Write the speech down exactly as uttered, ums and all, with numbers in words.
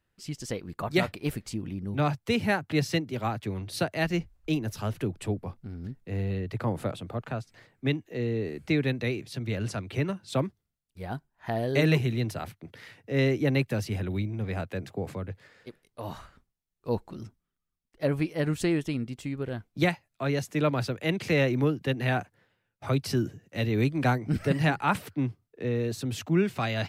Sidste sag, vi er godt ja. nok effektive lige nu. Når det her bliver sendt i radioen, så er det enogtredivte oktober. Mm-hmm. Øh, det kommer før som podcast. Men øh, det er jo den dag, som vi alle sammen kender som ja. Hall- alle helgens aften. Øh, jeg nægter at sige Halloween, når vi har et dansk ord for det. Åh, oh. oh, Gud. Er du, er du seriøst en af de typer der? Ja, og jeg stiller mig som anklager imod den her højtid. Er det jo ikke engang den her aften, øh, som skulle fejre